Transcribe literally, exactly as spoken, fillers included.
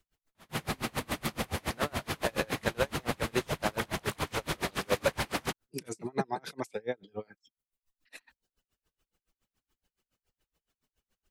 زمانها معانا خمس عيال دلوقتي.